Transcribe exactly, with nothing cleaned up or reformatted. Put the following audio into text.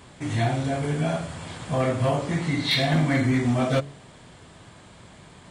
ध्यान लगेगा और भौतिक इच्छाएं में भी मदद